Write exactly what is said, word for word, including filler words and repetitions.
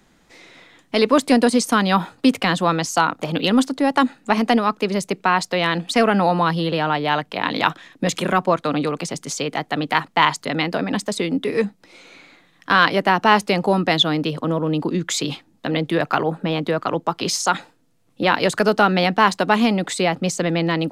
Eli Posti on tosissaan jo pitkään Suomessa tehnyt ilmastotyötä, vähentänyt aktiivisesti päästöjään, seurannut omaa hiilijalanjälkeään ja myöskin raportoinut julkisesti siitä, että mitä päästöjä meidän toiminnasta syntyy. Ää, ja tämä päästöjen kompensointi on ollut niin kuin yksi tämmöinen työkalu meidän työkalupakissa. Ja jos katsotaan meidän päästövähennyksiä, että missä me mennään niin